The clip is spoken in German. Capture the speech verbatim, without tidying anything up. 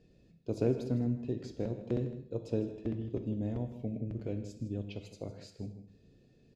Der selbsternannte Experte erzählte wieder die Mär vom unbegrenzten Wirtschaftswachstum.